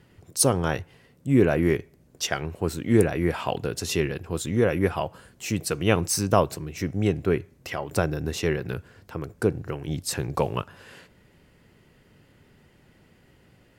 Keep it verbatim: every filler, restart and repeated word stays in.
障碍越来越强，或是越来越好的这些人，或是越来越好去怎么样知道怎么去面对挑战的那些人呢，他们更容易成功啊。